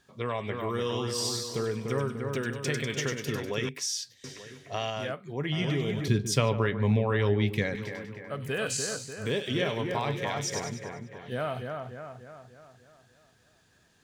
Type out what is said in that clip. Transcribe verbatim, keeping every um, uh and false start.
They're on the they're grills. On the grills. They're, they're, they're, they're, they're taking a trip to the lakes. Uh, yep. What are you what doing are you to celebrate Memorial Weekend? Of this. this. this yeah, we're yeah, podcasting. Yeah, yeah, yeah, yeah.